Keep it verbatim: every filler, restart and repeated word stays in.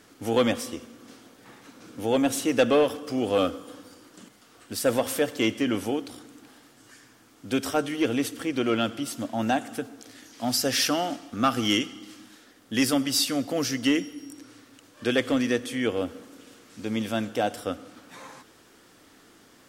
vous remercier. Vous remercier d'abord pour euh, le savoir-faire qui a été le vôtre, de traduire l'esprit de l'olympisme en actes, en sachant marier les ambitions conjuguées de la candidature deux mille vingt-quatre